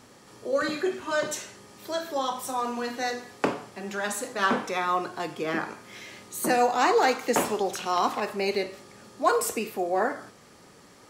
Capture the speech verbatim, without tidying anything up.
Or you could put flip-flops on with it and dress it back down again. So I like this little top. I've made it once before.